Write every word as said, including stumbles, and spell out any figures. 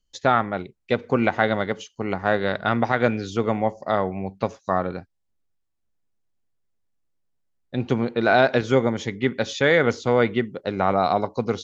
مستعمل، جاب كل حاجة ما جابش كل حاجة، أهم حاجة إن الزوجة موافقة ومتفقة على ده. انتوا م- الأ- الزوجة مش هتجيب قشاية، بس هو يجيب اللي على على قدر